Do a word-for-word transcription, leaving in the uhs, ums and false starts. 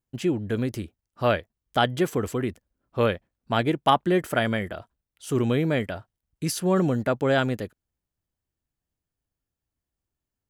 ची उड्डमेथी, हय, ताज्जे फडफडीत, हय, मागीर पापलेट फ्राय मेळटा, सुरमई मेळटा, इस्वण म्हणटा पळय आमी तेका